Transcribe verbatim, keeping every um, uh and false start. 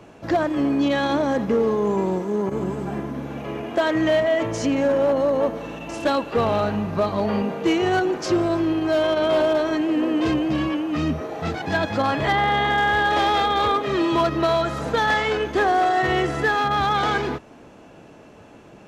căn nhà đổ tan lễ chiều, sao còn vọng tiếng chuông ngân. Ta còn em một màu xanh thời gian.